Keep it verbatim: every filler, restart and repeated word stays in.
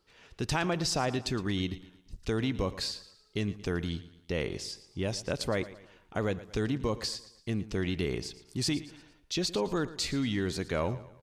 The time I decided to read thirty books in thirty days. Yes, that's right. I read thirty books in thirty days. You see, just over two years ago,